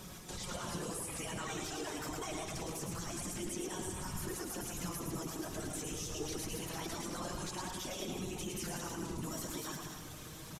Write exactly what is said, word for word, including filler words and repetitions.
Spaßlos, sehr Nachrichten, Elektro zum Preis des Benziners. fünfundvierzigtausendneunhundertfünfzig inklusive dreitausend Euro staatlicher Indemnitätsförderung. Nur für Privat.